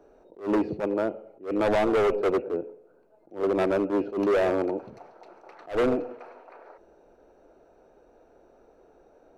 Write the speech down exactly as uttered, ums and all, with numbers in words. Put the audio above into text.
Release பண்ண என்னை வாங்க வச்சதுக்கு உங்களுக்கு நான் நன்றி சொல்லி ஆகணும். அதுவும்